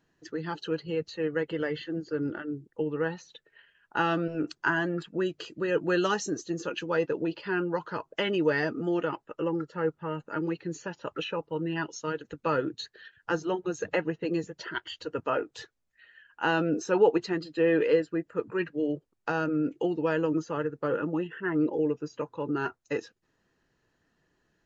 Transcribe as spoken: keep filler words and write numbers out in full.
We have to adhere to regulations and, and all the rest. Um, and we, we're, we're licensed in such a way that we can rock up anywhere, moored up along the towpath, and we can set up the shop on the outside of the boat as long as everything is attached to the boat. Um, so what we tend to do is we put grid wall um, all the way along the side of the boat, and we hang all of the stock on that. It's